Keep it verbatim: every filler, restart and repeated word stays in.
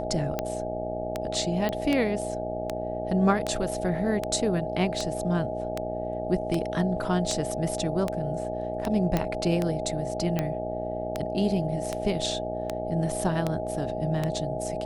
doubts, but she had fears, and March was for her too an anxious month, with the unconscious Mister Wilkins coming back daily to his dinner and eating his fish in the silence of imagined security.